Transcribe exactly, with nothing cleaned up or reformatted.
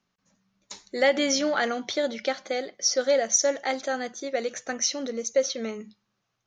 L'adhésion à l'empire du Cartel serait la seule alternative à l'extinction de l'espèce humaine.